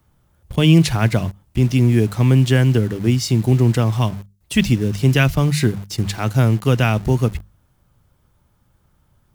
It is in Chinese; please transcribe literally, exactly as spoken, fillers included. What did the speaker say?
欢迎查找并订阅 Common Gender 的微信公众账号，具体的添加方式请查看各大播客平台。